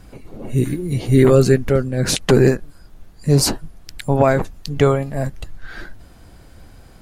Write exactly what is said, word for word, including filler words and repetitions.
He, he was interred next to his wife, Doreen, at